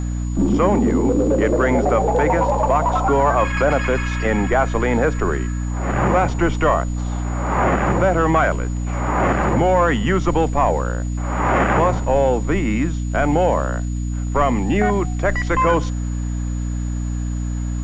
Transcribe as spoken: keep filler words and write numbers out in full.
So new, it brings the biggest box score of benefits in gasoline history. Faster starts, better mileage, more usable power, plus all these and more from new Texaco.